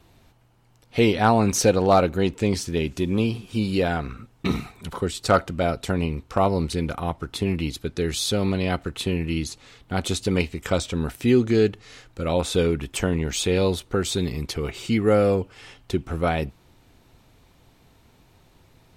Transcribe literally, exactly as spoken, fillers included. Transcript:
Hey, Alan said a lot of great things today, didn't he? He, um, of course, he talked about turning problems into opportunities, but there's so many opportunities, not just to make the customer feel good, but also to turn your salesperson into a hero, to provide